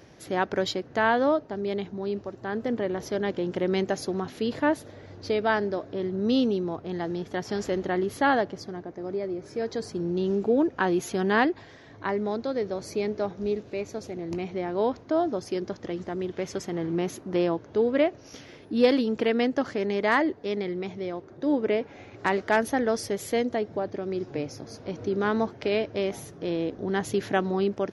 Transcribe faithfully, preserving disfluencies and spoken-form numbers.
se ha proyectado, también es muy importante en relación a que incrementa sumas fijas, llevando el mínimo en la administración centralizada, que es una categoría dieciocho, sin ningún adicional, al monto de doscientos mil pesos en el mes de agosto, doscientos treinta mil pesos en el mes de octubre, y el incremento general en el mes de octubre alcanza los sesenta y cuatro mil pesos. Estimamos que es eh, una cifra muy importante